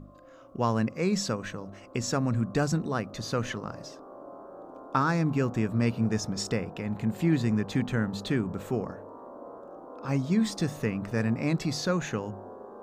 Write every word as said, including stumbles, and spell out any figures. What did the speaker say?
while an asocial is someone who doesn't like to socialize. I am guilty of making this mistake and confusing the two terms too before. I used to think that an antisocial